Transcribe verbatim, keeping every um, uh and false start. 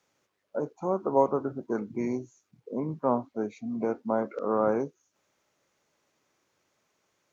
I thought about the difficulties in translation that might arise.